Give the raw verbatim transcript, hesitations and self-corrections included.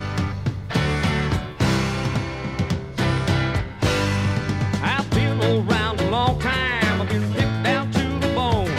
I've been around a long time. I've been ripped down to the bone.